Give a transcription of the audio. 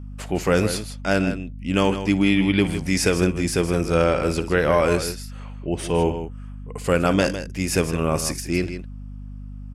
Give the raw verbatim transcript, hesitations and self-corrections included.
cool friends, and you know, we we live with D seven. D seven's a, is a great artist. Also, a friend. I met D seven when I was sixteen.